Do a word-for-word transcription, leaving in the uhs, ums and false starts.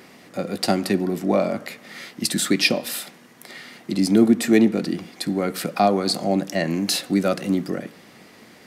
a, a timetable of work is to switch off. It is no good to anybody to work for hours on end without any break.